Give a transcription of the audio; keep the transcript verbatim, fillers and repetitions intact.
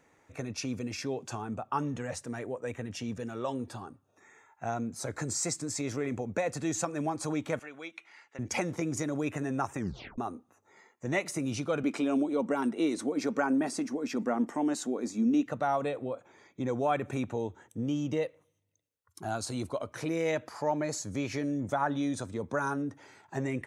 can achieve in a short time, but underestimate what they can achieve in a long time. Um, so consistency is really important. Better to do something once a week every week than ten things in a week and then nothing a month. The next thing is you've got to be clear on what your brand is. What is your brand message? What is your brand promise? What is unique about it? What, you know, why do people need it? Uh, so you've got a clear promise, vision, values of your brand, and then